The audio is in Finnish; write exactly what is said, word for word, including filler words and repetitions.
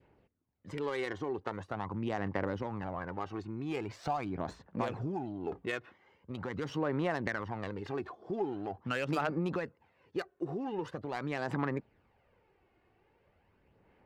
silloin ei edes ollut tämmöistä sanaa kuin mielenterveysongelmainen, vaan se olisi mielisairas tai Jep. hullu. Jep. Niin kuin, että jos sulla oli mielenterveysongelmia, sä olit hullu. No jos Ni, vähän... Niin kuin, että, ja hullusta tulee mieleen semmoinen...